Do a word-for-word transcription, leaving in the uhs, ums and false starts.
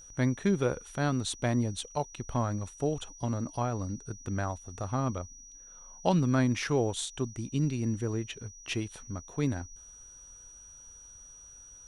Vancouver found the Spaniards occupying a fort on an island at the mouth of the harbour. On the main shore stood the Indian village of Chief Maquinna.